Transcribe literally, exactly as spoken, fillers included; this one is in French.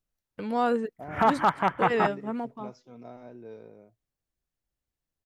Moi, c'est Ah, juste, ouais, euh, vraiment équipe pas. nationale. euh,